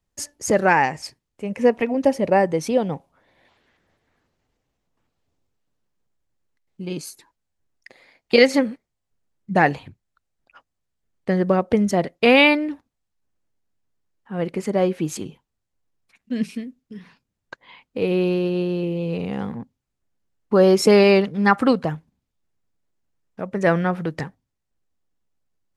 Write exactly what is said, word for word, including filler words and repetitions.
cerradas. Tienen que ser preguntas cerradas de sí o no. Listo. ¿Quieres? em- Dale. Entonces voy a pensar en... A ver qué será difícil. Eh, puede ser una fruta. Voy a pensar en una fruta.